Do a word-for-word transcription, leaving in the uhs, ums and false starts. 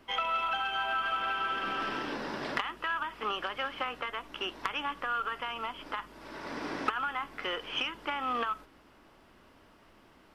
関東バスにご乗車いただきありがとうございました。まもなく終点の